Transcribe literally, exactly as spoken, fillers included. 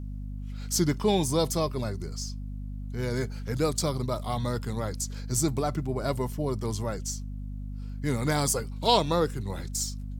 See, the coons love talking like this. Yeah, they, they love talking about our American rights, as if black people were ever afforded those rights. You know, now it's like, oh, American rights.